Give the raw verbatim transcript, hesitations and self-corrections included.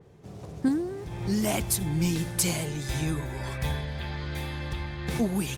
Hmm? Let me tell you. We